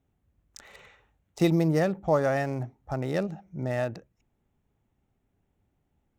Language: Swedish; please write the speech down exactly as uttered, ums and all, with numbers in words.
Till min hjälp har jag en panel med